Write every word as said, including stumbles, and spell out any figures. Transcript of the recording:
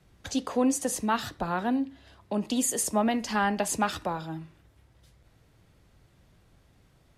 Die Kunst des Machbaren, und dies ist momentan das Machbare.